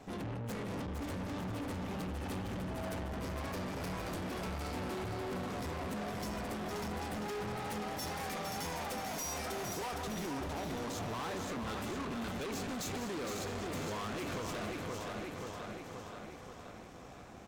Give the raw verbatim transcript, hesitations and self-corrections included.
Brought to you almost live from the Newton Basement Studios. Why?